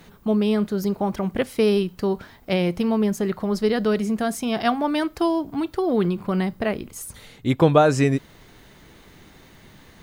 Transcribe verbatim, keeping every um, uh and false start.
momentos encontram um prefeito, é, tem momentos ali com os vereadores. Então, assim, é um momento muito único, né, para eles. E com base